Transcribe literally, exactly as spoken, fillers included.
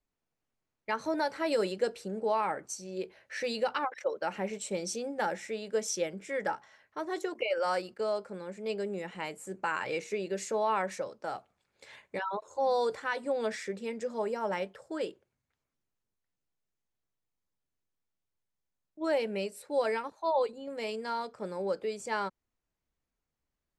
然后呢，它有一个苹果耳机，是一个二手的还是全新的，是一个闲置的。然后他就给了一个可能是那个女孩子吧，也是一个收二手的。然后他用了十天之后要来退。对，没错。然后因为呢，可能我对象